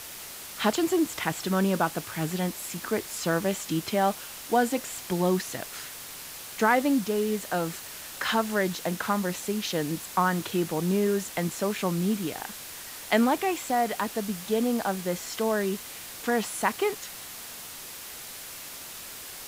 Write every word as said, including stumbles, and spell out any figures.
Hutchinson's testimony about the president's Secret Service detail was explosive. Driving days of coverage and conversations on cable news and social media. And like I said at the beginning of this story, for a second,